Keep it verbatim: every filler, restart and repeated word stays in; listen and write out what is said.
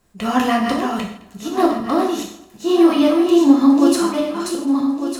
डर लाग्दो किन अनि के यो यति महँगो छ? कस्तो महँगो छ?